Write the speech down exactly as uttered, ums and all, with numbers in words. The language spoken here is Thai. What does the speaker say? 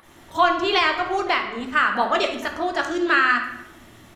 คนที่แล้วก็พูดแบบนี้ค่ะบอกว่าเดี๋ยวอีกสักครู่จะขึ้นมา